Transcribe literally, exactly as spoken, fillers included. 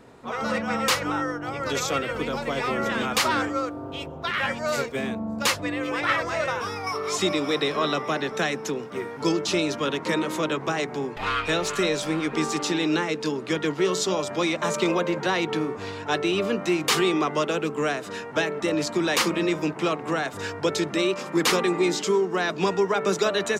Just trying to put up Quavo on the map now. See the way they all about the title. Gold chains, but they can't afford the Bible. Hell stairs when you're busy chilling idle. You're the real source, boy, you're asking what did I do? I didn't even daydream about autograph. Back then in school I couldn't even plot graph. But today, we're plotting wins through rap. Mumble rappers got a test.